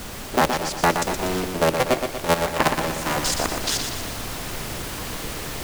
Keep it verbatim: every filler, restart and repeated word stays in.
but expect to wait a bit for five stars.